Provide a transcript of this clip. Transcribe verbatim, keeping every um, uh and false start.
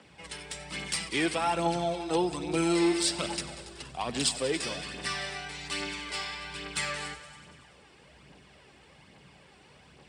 If I don't know the moves, I'll just fake them.